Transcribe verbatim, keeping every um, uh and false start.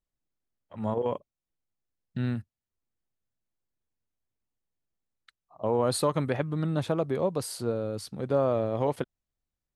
ما هو امم هو بس هو كان بيحب منة شلبي، اه بس آه، اسمه ايه ده، هو في